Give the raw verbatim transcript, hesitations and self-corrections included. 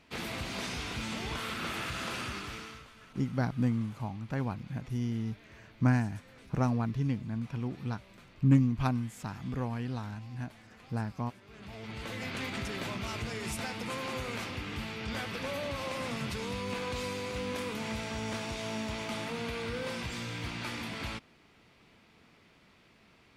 อีกแบบหนึ่งของไต้หวันนะที่มารางวัลที่หนึ่งนั้นทะลุหลัก หนึ่งพันสามร้อย ล้านนะฮะแล้วก็